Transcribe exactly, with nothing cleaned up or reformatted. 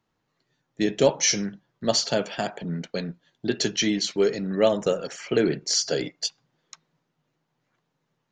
The adoption must have happened when liturgies were in rather a fluid state.